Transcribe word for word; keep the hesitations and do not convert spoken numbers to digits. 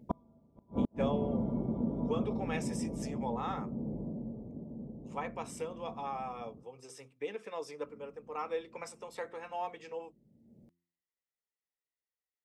Então, quando começa a se desenrolar, vai passando a, a, vamos dizer assim, que bem no finalzinho da primeira temporada, ele começa a ter um certo renome de novo